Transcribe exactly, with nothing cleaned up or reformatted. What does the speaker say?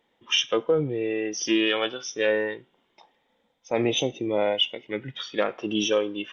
je sais pas quoi, mais c'est, on va dire, c'est un, c'est un méchant qui m'a, je sais pas, qui m'a plu parce qu'il est intelligent, il est